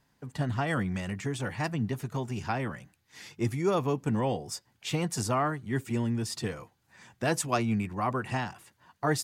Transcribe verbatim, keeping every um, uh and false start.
of ten hiring managers are having difficulty hiring. If you have open roles, chances are you're feeling this too. That's why you need Robert Half. Our